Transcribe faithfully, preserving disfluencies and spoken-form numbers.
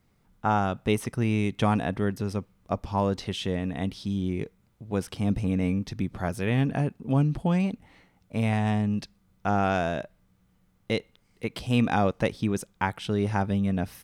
uh, basically John Edwards was a, a politician, and he was campaigning to be president at one point, and uh, it it came out that he was actually having an aff-